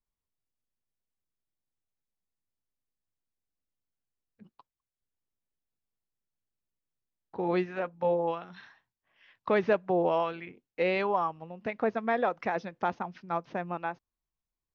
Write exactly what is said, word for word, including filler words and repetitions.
Coisa boa. Coisa boa, olha. Eu amo. Não tem coisa melhor do que a gente passar um final de semana assim.